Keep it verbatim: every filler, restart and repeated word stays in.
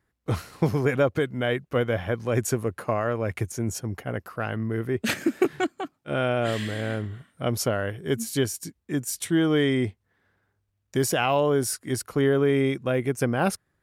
lit up at night by the headlights of a car like it's in some kind of crime movie. Oh, man. I'm sorry. It's just, it's truly, this owl is, is clearly like it's a mascot.